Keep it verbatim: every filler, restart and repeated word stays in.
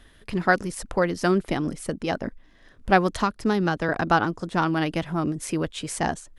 Can hardly support his own family, said the other. But I will talk to my mother about Uncle John when I get home and see what she says.